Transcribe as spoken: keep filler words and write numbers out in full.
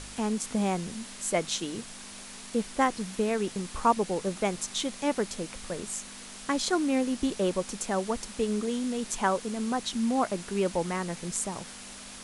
"And then," said she, "if that very improbable event should ever take place, I shall merely be able to tell what Bingley may tell in a much more agreeable manner himself.